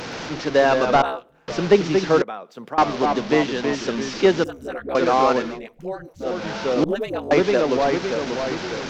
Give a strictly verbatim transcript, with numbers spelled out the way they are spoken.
to them about some things he's heard about, some problems with divisions, some schisms that are going on, and the importance of living a life that looks